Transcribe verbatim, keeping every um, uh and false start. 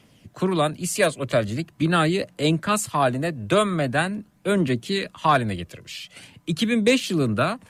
kurulan İSİAD Otelcilik binayı enkaz haline dönmeden önceki haline getirmiş. iki bin beş yılında